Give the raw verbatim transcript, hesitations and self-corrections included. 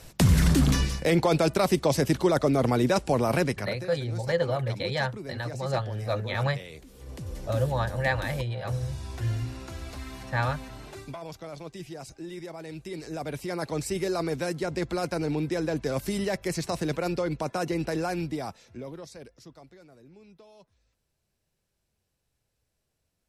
En cuanto al tráfico, se circula con normalidad por la red de carreteras. Có gì một cái từ của ông địa chỉ à? Tại nào cũng ở gần gần nhà ông ấy. Ờ đúng rồi, ông ra ngoài thì ông ừ. Sao á? Vamos con las noticias. Lidia Valentín, la berciana, consigue la medalla de plata en el Mundial de Halterofilia que se está celebrando en Pattaya, en Tailandia. Logró ser subcampeona del mundo.